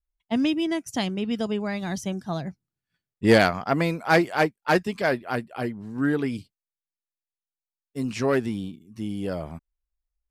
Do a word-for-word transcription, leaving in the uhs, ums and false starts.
And maybe next time, maybe they'll be wearing our same color. Yeah. I mean, I, I, I think I, I, I really enjoy the, the, uh,